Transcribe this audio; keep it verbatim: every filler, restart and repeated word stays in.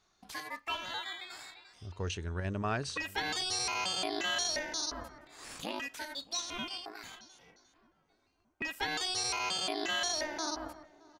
Of course, you can randomize.